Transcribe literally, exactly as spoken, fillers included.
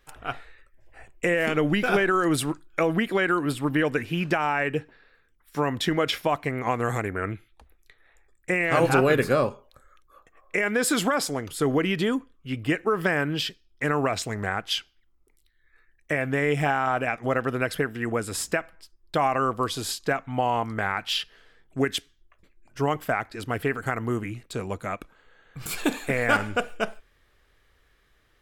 And a week later, it was a week later it was revealed that he died from too much fucking on their honeymoon. And how's the way to go? And this is wrestling. So what do you do? You get revenge in a wrestling match. And they had, at whatever the next pay-per-view was, a stepdaughter versus stepmom match, which, drunk fact, is my favorite kind of movie to look up. And